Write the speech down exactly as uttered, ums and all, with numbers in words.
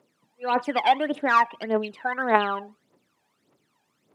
We walk to the end of the track, and then we turn around,